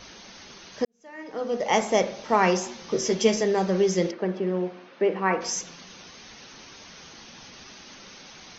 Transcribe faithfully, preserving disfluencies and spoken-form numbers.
Concern over the asset price could suggest another reason to continue rate hikes.